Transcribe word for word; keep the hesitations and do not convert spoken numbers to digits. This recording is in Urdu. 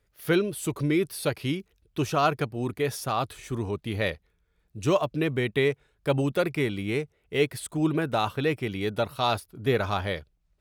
فلم سکھمیت سکھی تشار کپور کے ساتھ شروع ہوتی ہے، جو اپنے بیٹے کبوتر کے لیے ایک اسکول میں داخلے کے لیے درخواست دے رہا ہے۔